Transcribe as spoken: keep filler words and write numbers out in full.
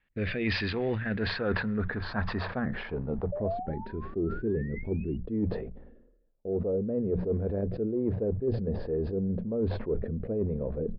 Their faces all had a certain look of satisfaction at the prospect of fulfilling a public duty, although many of them had had to leave their businesses and most were complaining of it.